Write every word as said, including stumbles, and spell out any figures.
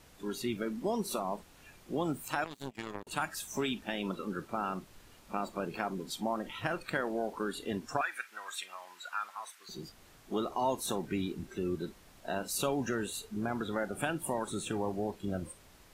to receive a once-off one thousand euro tax-free payment under a plan passed by the Cabinet this morning. Healthcare workers in private nursing homes and hospices will also be included. Uh, soldiers, members of our defence forces who are working on